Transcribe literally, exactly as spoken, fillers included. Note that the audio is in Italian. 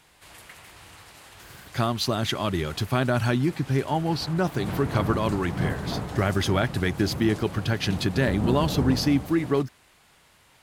com slash audio to find out how you can pay almost nothing for covered auto repairs. Drivers who activate this vehicle protection today will also receive free road